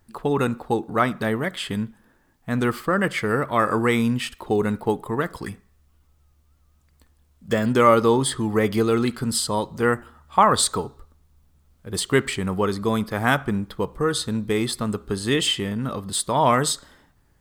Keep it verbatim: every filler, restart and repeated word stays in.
quote-unquote right direction, and their furniture are arranged quote-unquote correctly. Then there are those who regularly consult their horoscope, a description of what is going to happen to a person based on the position of the stars